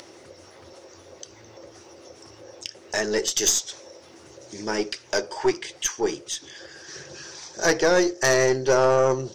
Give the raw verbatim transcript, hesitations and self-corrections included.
and let's just make a quick tweet. Okay, and um,